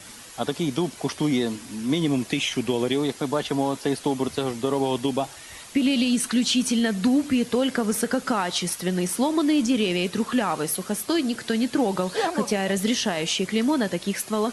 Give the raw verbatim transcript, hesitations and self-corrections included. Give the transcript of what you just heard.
А такий дуб коштує мінімум тисячу доларів, як ми бачимо, цей стовбур цього здорового дуба. Пилили исключительно дуб и только высококачественный. Сломанные деревья и трухлявый сухостой никто не трогал, хотя и разрешающее клеймо на таких стволах